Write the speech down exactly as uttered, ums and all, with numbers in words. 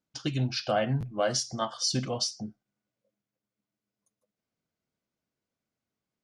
Triggenstein weist nach Südosten.